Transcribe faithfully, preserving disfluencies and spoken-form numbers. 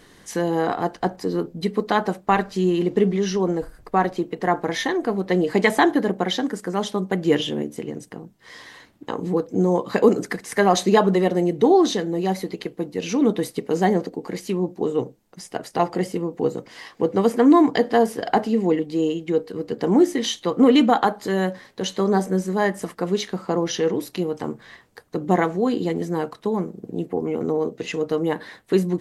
от, от депутатов партии или приближенных к партии Петра Порошенко, вот они, хотя сам Петр Порошенко сказал, что он поддерживает Зеленского. Вот, но он как-то сказал, что я бы, наверное, не должен, но я все-таки поддержу, ну, то есть, типа, занял такую красивую позу, встал, встал в красивую позу. Вот, но в основном это от его людей идет вот эта мысль, что, ну, либо от э, то, что у нас называется в кавычках хорошие русские, вот там как-то Боровой, я не знаю, кто он, не помню, но почему-то у меня в Фейсбуке